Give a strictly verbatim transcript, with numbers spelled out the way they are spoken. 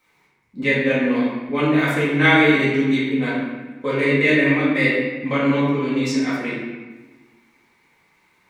geddanno wonde Afrique naawi e jogi pinal ko leyɗele maɓɓe mbanno colonise Afrique